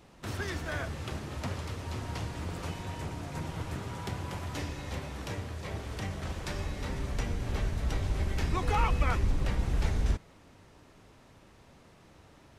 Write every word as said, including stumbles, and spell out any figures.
Look out, man!